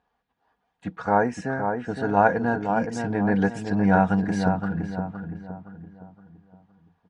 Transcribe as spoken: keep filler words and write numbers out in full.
Die Preise für Solarenergie sind in den letzten Jahren gesunken.